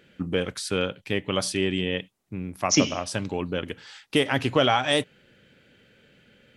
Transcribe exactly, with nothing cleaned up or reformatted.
Goldbergs, che è quella serie mh, fatta sì. da Sam Goldberg, che anche quella è